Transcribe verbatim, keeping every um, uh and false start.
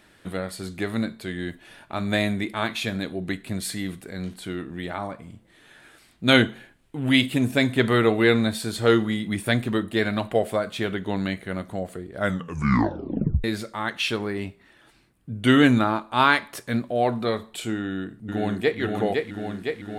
universe has given it to you, and then the action, it will be conceived into reality. Now, we can think about awareness as how we, we think about getting up off that chair to go and make a coffee, and is actually doing that act in order to go and get your coffee, go and get, go and get, go